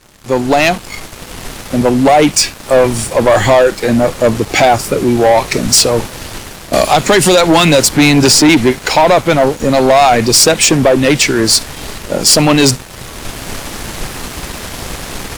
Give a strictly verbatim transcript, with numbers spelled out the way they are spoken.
the lamp and the light of, of our heart and of the path that we walk in. So uh, I pray for that one that's being deceived, caught up in a, in a lie. Deception by nature is uh, someone is